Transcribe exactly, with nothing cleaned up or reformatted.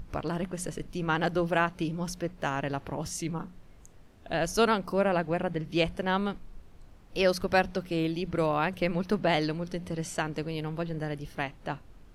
parlare questa settimana, dovrà Timo aspettare la prossima. Eh, sono ancora alla guerra del Vietnam e ho scoperto che il libro anche è molto bello, molto interessante, quindi non voglio andare di fretta.